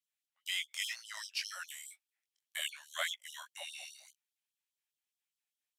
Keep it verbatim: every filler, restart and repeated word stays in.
Begin your journey and write your own.